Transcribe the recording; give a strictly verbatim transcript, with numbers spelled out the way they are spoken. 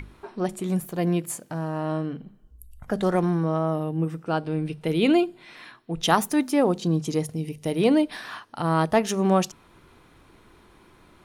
«Властелин страниц», в котором мы выкладываем викторины. Участвуйте, очень интересные викторины. Также вы можете